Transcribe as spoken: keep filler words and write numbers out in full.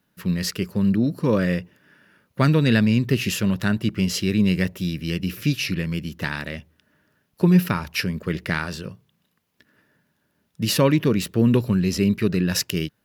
mindfulness che conduco è: quando nella mente ci sono tanti pensieri negativi è difficile meditare. Come faccio in quel caso? Di solito rispondo con l'esempio della scheggia.